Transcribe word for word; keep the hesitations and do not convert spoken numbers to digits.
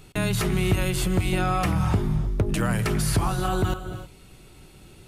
Shimmy, yeah, shimmy, yeah. Drink. Swalla la.